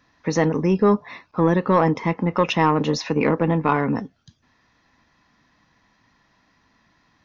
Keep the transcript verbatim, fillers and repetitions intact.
presented legal, political, and technical challenges for the urban environment.